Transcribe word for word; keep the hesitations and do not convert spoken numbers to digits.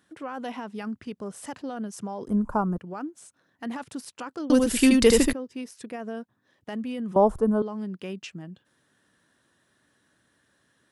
I'd rather have young people settle on a small income at once and have to struggle with, with a few difficulties together than be involved in a long engagement.